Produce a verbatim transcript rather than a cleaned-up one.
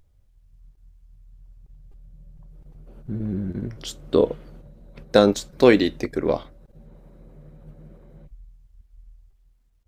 うーん、ちょっと、一旦ちょっとトイレ行ってくるわ。